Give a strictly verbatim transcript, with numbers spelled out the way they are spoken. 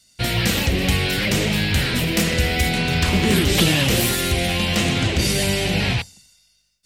Bootleg.